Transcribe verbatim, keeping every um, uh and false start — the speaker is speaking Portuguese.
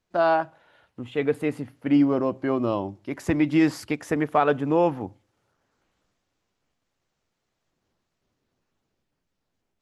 tá, não chega a ser esse frio europeu, não. O que que você me diz? O que que você me fala de novo?